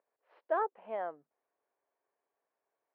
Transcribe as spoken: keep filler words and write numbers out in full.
Stop him!